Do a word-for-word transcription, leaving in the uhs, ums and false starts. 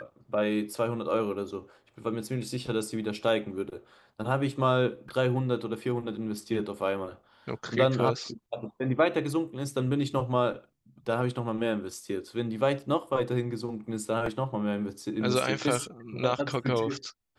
bei zweihundert Euro oder so. Ich war mir ziemlich sicher, dass sie wieder steigen würde. Dann habe ich mal dreihundert oder vierhundert investiert auf einmal. Und Okay, dann habe krass. ich, wenn die weiter gesunken ist, dann bin ich noch mal, da habe ich noch mal mehr investiert. Wenn die weit, noch weiterhin gesunken ist, dann habe ich noch mal mehr investi- Also investiert. einfach Bis, dann hat es die, nachverkauft.